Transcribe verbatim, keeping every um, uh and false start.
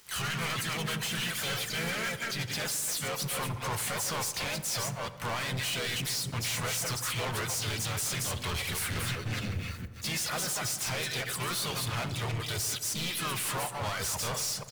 Grünradio Menschliche Kräfte, die Tests werden von Professors Cancer, Brian James und Schwester Cloris Linda Singer durchgeführt. Dies alles ist Teil der größeren Handlung des Evil Frogmeisters,